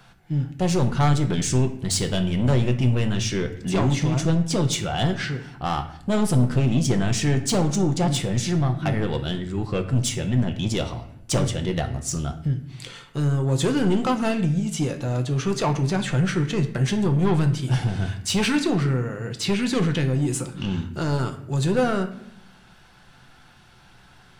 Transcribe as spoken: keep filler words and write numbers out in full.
嗯，但是我们看到这本书写的，您的一个定位呢是刘滴川教全，是啊，那我怎么可以理解呢？是教注加全是吗？还是我们如何更全面的理解好教全这两个字呢？嗯嗯，我觉得您刚才理解的，就是说教注加全是，这本身就没有问题，其实就是其实就是这个意思。嗯呃，我觉得